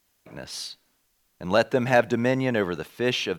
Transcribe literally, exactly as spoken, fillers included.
and let them have dominion over the fish of